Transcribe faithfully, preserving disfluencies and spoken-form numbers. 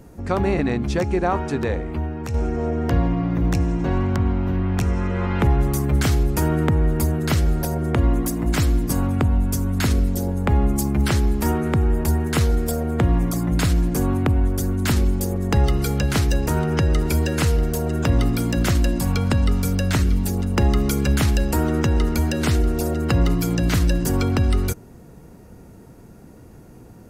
Come in and check it out today.